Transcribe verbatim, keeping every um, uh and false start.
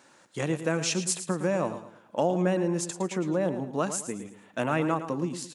Yet if thou shouldst prevail, all men in this tortured land will bless thee, and I not the least.